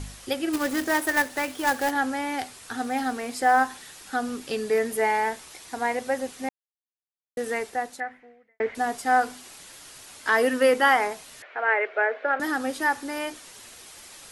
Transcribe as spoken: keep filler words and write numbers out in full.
लेकिन मुझे तो ऐसा लगता है कि अगर हमें हमें हमेशा, हम इंडियंस हैं, हमारे पास इतने इतना अच्छा फूड है, इतना अच्छा आयुर्वेदा है हमारे पास, तो हमें हमेशा अपने